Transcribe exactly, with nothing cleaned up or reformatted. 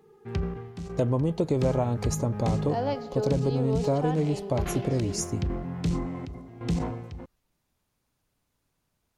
Dal momento che verrà anche stampato, potrebbe non entrare negli spazi previsti.